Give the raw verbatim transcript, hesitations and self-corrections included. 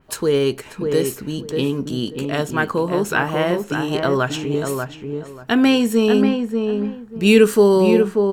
Twig, Twig this week this in geek. Week in As my co-host, I have the illustrious, illustrious, amazing, amazing, beautiful, beautiful.